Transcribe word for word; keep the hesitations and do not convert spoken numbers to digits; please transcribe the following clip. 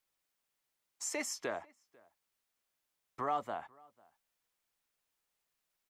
sister, brother.